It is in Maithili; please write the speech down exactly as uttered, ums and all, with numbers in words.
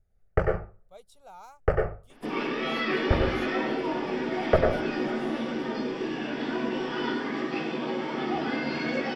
पछिला किछु